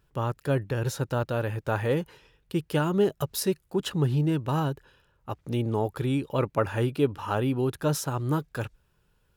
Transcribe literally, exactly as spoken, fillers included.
बात का डर सताता रहता है कि क्या मैं अब से कुछ महीने बाद अपनी नौकरी और पढ़ाई के भारी बोझ का सामना कर